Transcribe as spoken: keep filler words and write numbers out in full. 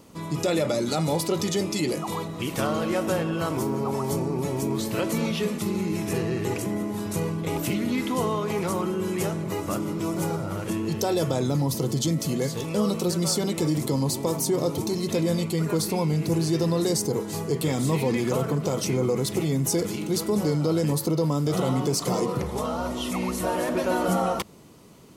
Italia bella, mostrati gentile. Italia bella, mostrati gentile, e i figli tuoi non li abbandonare. Italia bella, mostrati gentile è una trasmissione che dedica uno spazio a tutti gli italiani che in questo momento risiedono all'estero e che hanno voglia di raccontarci le loro esperienze rispondendo alle nostre domande tramite Skype.